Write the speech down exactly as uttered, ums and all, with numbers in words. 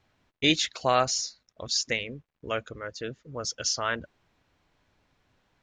Each class of steam locomotive was assigned a